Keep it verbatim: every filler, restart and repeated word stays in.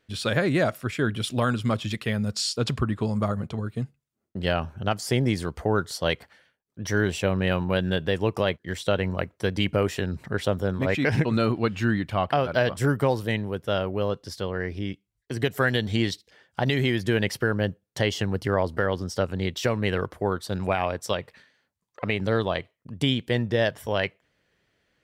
just say, hey, yeah, for sure. Just learn as much as you can. That's, that's a pretty cool environment to work in. Yeah. And I've seen these reports, like Drew has shown me them, when they look like you're studying like the deep ocean or something. Make like sure people know what Drew you're talking oh, about. Uh, Drew Goldsveen with uh, Willett Distillery. He is a good friend, and he's, I knew he was doing experimentation with Urals barrels and stuff, and he had shown me the reports, and wow, it's like, I mean, they're like deep, in depth, like